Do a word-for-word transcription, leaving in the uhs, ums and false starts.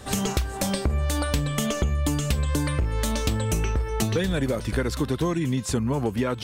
Ben arrivati cari ascoltatori, inizia un nuovo viaggio